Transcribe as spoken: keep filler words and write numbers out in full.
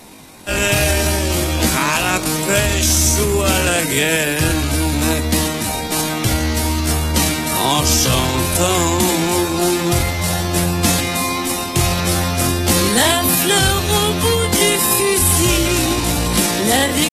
على pesce ولا جنة en chantant la fleur au bout du fusil, la